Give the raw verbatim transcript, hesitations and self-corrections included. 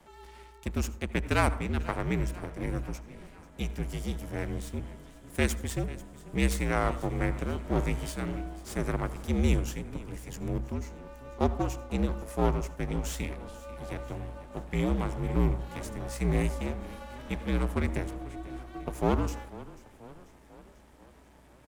και τους επιτράπει να παραμείνουν στην πατρίδα τους, η τουρκική κυβέρνηση θέσπισε μια σειρά από μέτρα που οδήγησαν σε δραματική μείωση του πληθυσμού τους, όπως είναι ο φόρος περιουσίας, για τον οποίο μας μιλούν και στην συνέχεια οι πληροφορητές μας. Ο φόρος